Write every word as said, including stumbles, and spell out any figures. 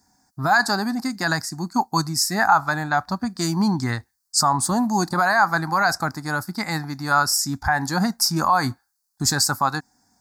و جالب اینه که گلکسی بوک اودیسه اولین لپتاپ گیمینگ سامسونگ بود که برای اولین بار از کارت گرافیک انویدیا سی پنجاه تی آی توش استفاده